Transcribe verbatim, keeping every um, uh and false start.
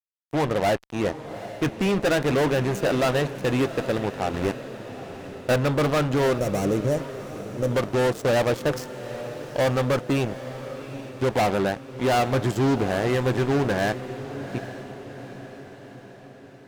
وہ روایت کی ہے کہ تین طرح کے لوگ ہیں جن سے اللہ نے شریعت کا قلم اٹھا لیا. نمبر ون جو نابالغ ہے، نمبر دو سویا ہوا شخص، اور نمبر تین جو پاگل ہے یا مجذوب ہے یا مجنون ہے.